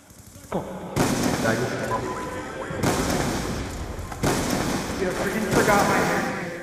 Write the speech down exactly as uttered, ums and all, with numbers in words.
I just... You freaking forgot my hair.